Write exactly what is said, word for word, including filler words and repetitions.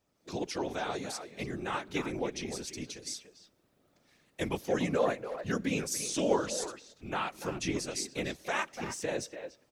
cultural values, and you're not giving what Jesus teaches. And before you know it, you're being sourced not from Jesus. And in fact, he says,